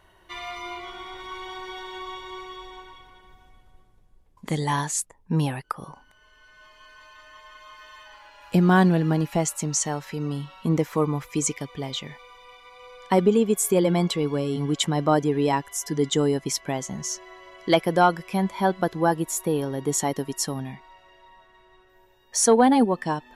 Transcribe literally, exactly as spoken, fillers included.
The Last Miracle. Emmanuel manifests himself in me in the form of physical pleasure. I believe it's the elementary way in which my body reacts to the joy of his presence, like a dog can't help but wag its tail at the sight of its owner. So when I woke up,